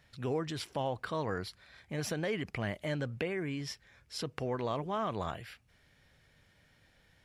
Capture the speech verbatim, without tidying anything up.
gorgeous fall colors, and it's a native plant, and the berries support a lot of wildlife.